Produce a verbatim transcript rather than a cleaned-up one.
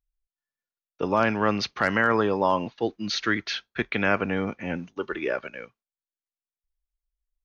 The line runs primarily along Fulton Street, Pitkin Avenue, and Liberty Avenue.